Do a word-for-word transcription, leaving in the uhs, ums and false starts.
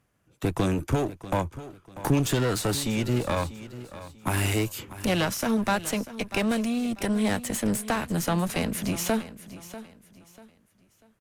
Det er gået på, og kunne tillade sig at sige det, og ej, ikke. Eller så har hun bare tænkt, jeg gemmer lige den her til sådan starten af sommerferien, fordi så